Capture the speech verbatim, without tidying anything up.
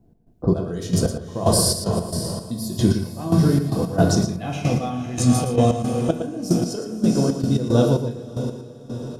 collaborations across institutional boundaries, or perhaps even national boundaries and so on. But then there's certainly going to be a level that